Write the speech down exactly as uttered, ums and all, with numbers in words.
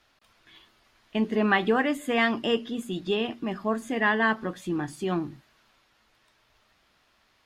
Entre mayores sean X y Y, mejor será la aproximación.